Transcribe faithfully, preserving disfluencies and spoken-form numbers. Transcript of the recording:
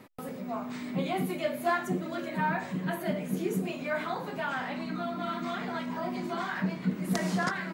And yes, to get zapped into look at her, I said, excuse me, you're a hell of a guy. I mean, blah, blah, blah. You're like, elegant guy. I mean, you said shy.